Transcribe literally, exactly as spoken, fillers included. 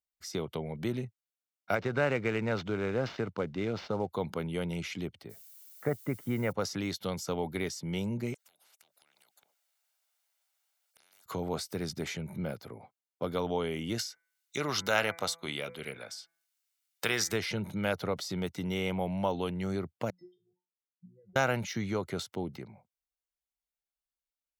taksi automobilį, atidarė galines dureles ir padėjo savo kompanionę išlipti, kad tik ji nepaslystų ant savo grėsmingai kovos trisdešimt metrų, pagalvojo jis ir uždarė paskui ją dureles. trisdešimt metrų apsimetinėjimo malonių ir pat darančių jokio spaudimo.